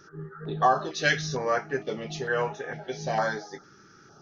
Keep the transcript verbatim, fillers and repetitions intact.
The architect selected the material to emphasize the